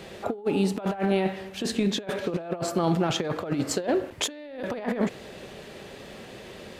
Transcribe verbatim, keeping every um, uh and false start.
i zbadanie wszystkich drzew, które rosną w naszej okolicy. Czy pojawią się